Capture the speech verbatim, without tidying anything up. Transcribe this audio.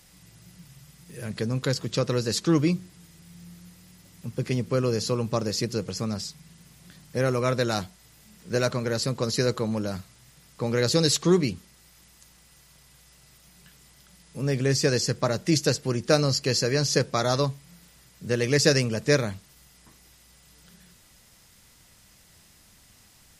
aunque nunca he escuchado tal vez de Scrooby, un pequeño pueblo de solo un par de cientos de personas. Era el hogar de la, de la congregación conocida como la congregación de Scrooby. Una iglesia de separatistas puritanos que se habían separado de la iglesia de Inglaterra.